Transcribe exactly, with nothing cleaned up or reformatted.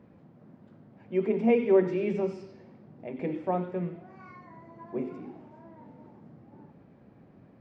You can take your Jesus and confront them with you.